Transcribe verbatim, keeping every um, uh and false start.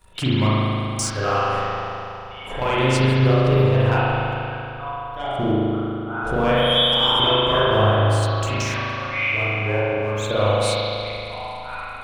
Two months alive. Quite as if nothing had happened. Fool, quiet, filled our lives to one more ourselves.